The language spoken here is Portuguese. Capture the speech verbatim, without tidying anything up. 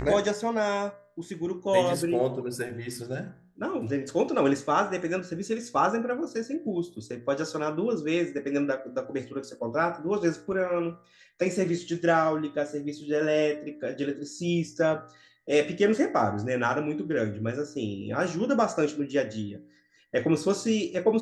né? Pode acionar, o seguro cobre. Tem desconto nos serviços, né? Não, não tem desconto não, eles fazem, dependendo do serviço, eles fazem para você sem custo. Você pode acionar duas vezes, dependendo da, da cobertura que você contrata, duas vezes por ano. Tem serviço de hidráulica, serviço de elétrica, de eletricista, é, pequenos reparos, né? Nada muito grande, mas assim, ajuda bastante no dia a dia. É como se fosse, é como